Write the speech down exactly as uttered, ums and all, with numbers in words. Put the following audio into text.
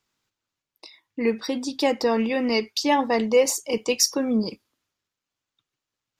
Le prédicateur lyonnais Pierre Valdès est excommunié.